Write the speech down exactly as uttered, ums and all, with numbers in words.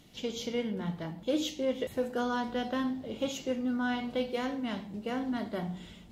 keçirilmədən, heç bir fövqəladadan, heç bir nümayəndə gəlməyən, gəlmədən